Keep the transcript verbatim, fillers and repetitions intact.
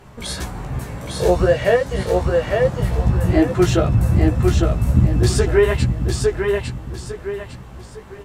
Over the head, over the head, over the head. And push up, and push up. And this is a great exercise. This is a great exercise. This is a great exercise.